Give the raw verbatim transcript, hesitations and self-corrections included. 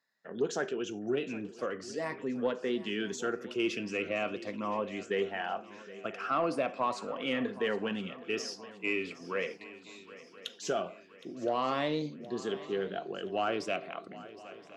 It looks like it was written for exactly what they do, the certifications they have, the technologies they have. Like, how is that possible? And they're winning it. This is rigged. So why does it appear that way? Why is that happening?